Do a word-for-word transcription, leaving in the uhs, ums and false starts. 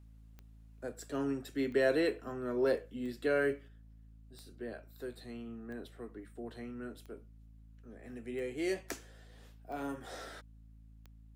that's going to be about it. I'm going to let you go. This is about thirteen minutes, probably fourteen minutes, but I'm going to end the video here. Um,